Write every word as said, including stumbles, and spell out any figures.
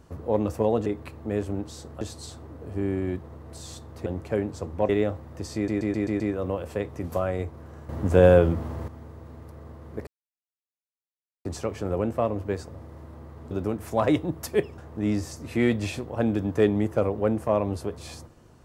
Ornithologic measurements who take counts of bird area to see they're not affected by the, the construction of the wind farms, basically. They don't fly into these huge one hundred and ten metre wind farms which